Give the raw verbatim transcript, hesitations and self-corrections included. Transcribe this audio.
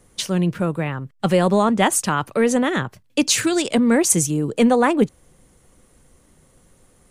learning program, available on desktop or as an app. It truly immerses you in the language.